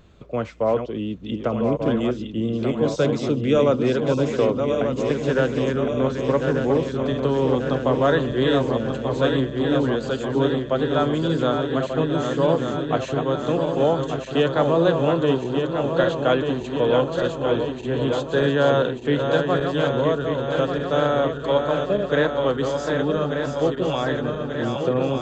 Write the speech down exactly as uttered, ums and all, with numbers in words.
com asfalto e, e tá muito liso e ninguém consegue subir a ladeira quando chove. A gente tem que tirar dinheiro do nosso próprio bolso, tentou tampar várias vezes, a gente consegue entulho, essas coisas para tentar amenizar. Mas quando chove, a chuva é tão forte que acaba levando o cascalho que a gente coloca, essas coisas. E a gente já fez até vaquinha agora para tentar colocar um concreto para ver se segura um pouco mais, né? Então